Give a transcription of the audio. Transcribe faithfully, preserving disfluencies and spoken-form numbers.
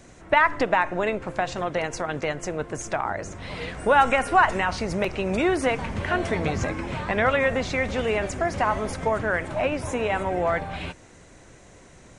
back-to-back winning professional dancer on Dancing with the Stars. Well, guess what? Now she's making music, country music. And earlier this year, Julianne's first album scored her an A C M award.